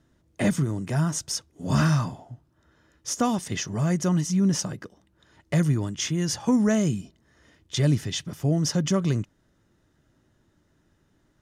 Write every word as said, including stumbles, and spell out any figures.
Everyone gasps, wow. Starfish rides on his unicycle. Everyone cheers, hooray. Jellyfish performs her juggling.